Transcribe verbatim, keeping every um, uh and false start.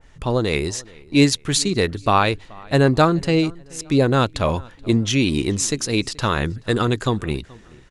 Polonaise is preceded by an andante spianato in G in six eight time and unaccompanied.